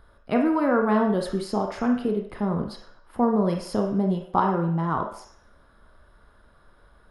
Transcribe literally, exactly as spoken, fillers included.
Everywhere around us we saw truncated cones, formerly so many fiery mouths.